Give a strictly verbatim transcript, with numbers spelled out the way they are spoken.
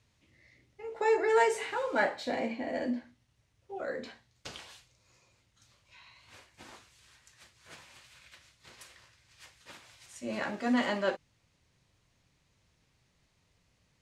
Didn't quite realize how much I had poured. See, I'm gonna end up